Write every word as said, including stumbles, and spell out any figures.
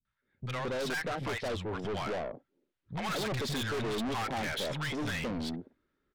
But are the sacrifices worthwhile? I want us to consider in this podcast three things